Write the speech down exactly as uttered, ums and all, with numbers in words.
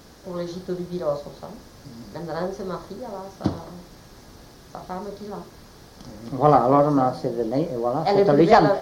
Ho legito di filosofo, andrà insieme a figlia là, sa, sa fama chi là. Voilà, allora una sede lei, e voilà, sotto diciamo,